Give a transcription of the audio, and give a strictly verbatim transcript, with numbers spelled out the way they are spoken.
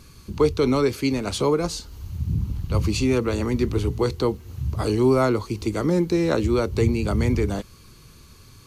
El puesto no define las obras. La Oficina de Planeamiento y Presupuesto ayuda logísticamente, ayuda técnicamente.